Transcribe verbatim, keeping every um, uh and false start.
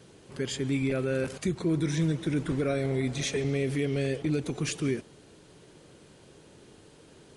pierwszej ligi, ale tylko drużyny, które tu grają i dzisiaj my wiemy, ile to kosztuje.